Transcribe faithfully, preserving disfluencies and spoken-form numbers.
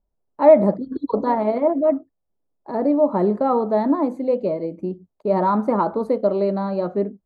अरे ढक्कन तो होता है बट, अरे वो हल्का होता है ना, इसलिए कह रही थी कि आराम से हाथों से कर लेना, या फिर